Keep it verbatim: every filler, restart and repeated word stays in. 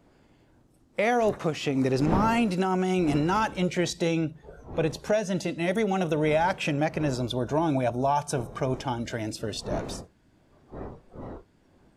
arrow pushing that is mind-numbing and not interesting, but it's present in every one of the reaction mechanisms we're drawing. We have lots of proton transfer steps.